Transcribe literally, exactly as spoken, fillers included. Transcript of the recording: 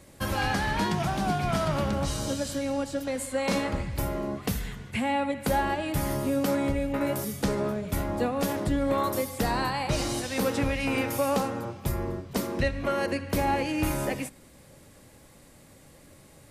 Let me show you what you're missing. Paradise, you're waiting with me, boy. Don't have to roll the dice. Tell me what you're really here for. Them other guys, I can